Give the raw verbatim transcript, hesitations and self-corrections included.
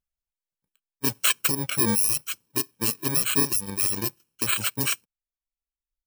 mit dem Thema wird mir immer so langweilig, dass ich nicht